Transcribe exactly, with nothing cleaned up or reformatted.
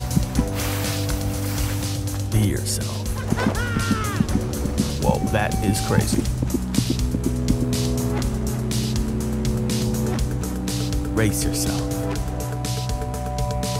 Be yourself. Whoa, that is crazy. Race yourself.